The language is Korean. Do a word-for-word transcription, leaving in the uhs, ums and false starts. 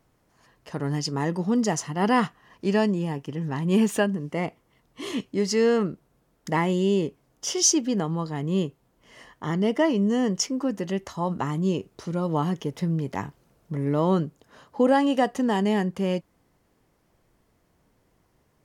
결혼하지 말고 혼자 살아라. 이런 이야기를 많이 했었는데 요즘 나이 칠십이 넘어가니 아내가 있는 친구들을 더 많이 부러워하게 됩니다. 물론 호랑이 같은 아내한테